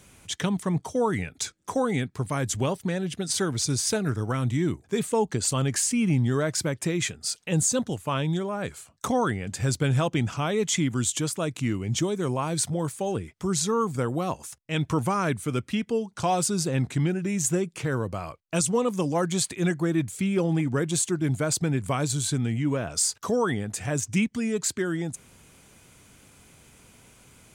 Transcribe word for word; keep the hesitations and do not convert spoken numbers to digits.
come from Corient. Corient provides wealth management services centered around you. They focus on exceeding your expectations and simplifying your life. Corient has been helping high achievers just like you enjoy their lives more fully, preserve their wealth, and provide for the people, causes, and communities they care about. As one of the largest integrated fee-only registered investment advisors in the U S, Corient has deeply experienced